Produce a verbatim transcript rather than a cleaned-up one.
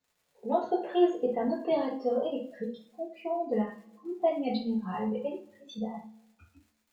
L'entreprise est un opérateur électrique concurrent de la Compañía General de Electricidad.